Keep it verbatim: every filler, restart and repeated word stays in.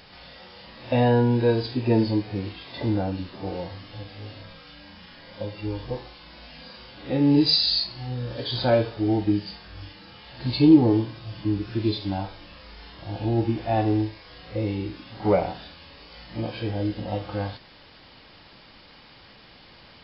And uh, this begins on page two ninety-four of your, of your book. And this uh, exercise will be continuing from the previous map, uh, and we'll be adding a graph. I'm not sure how you can add graphs.